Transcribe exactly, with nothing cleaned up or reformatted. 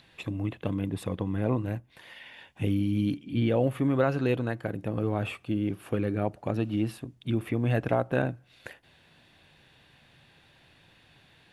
Gosto muito também do Selton Mello, né? E, e é um filme brasileiro, né, cara? Então eu acho que foi legal por causa disso. E o filme retrata